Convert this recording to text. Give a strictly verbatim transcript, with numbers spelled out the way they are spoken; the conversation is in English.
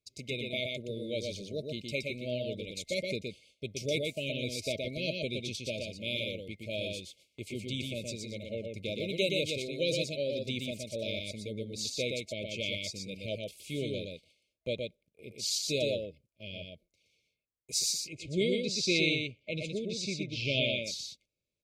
to get him back to where he was as a rookie, taking longer than expected. But Drake finally stepping up, but it just doesn't matter because if your defense isn't going to hold it together. And again, yes, it wasn't all the defense collapsing. There were mistakes by Jackson that helped fuel it. But it's still, uh, it's, it's weird to see, and it's weird to see the Giants